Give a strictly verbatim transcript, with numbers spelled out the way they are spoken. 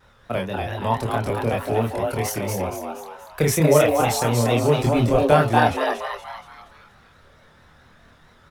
Del noto cantautore folk Christy Moore. Christy Moore è forse uno dei volti più importanti